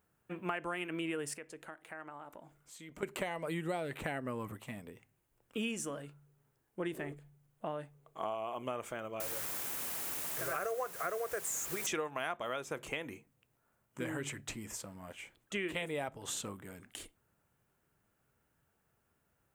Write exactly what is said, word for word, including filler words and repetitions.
My brain immediately skipped to car- caramel apple. So you put caramel. You'd rather caramel over candy. Easily. What do you think, Ollie? Uh, I'm not a fan of either. I don't want. I don't want that sweet shit over my apple. I'd rather just have candy. That mm. hurts your teeth so much. Dude, candy apple is so good.